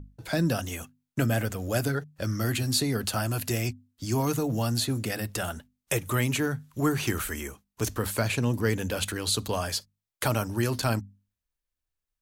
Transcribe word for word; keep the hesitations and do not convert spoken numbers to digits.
depend on you. No matter the weather, emergency, or time of day, you're the ones who get it done. At Grainger, we're here for you with professional-grade industrial supplies. Count on real-time